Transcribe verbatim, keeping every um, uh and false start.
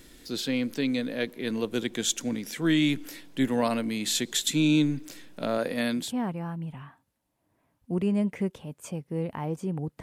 The same thing in in Leviticus twenty-three, Deuteronomy sixteen, uh, and. 하려 함이라. 우리는 그 계책을 알지 못하.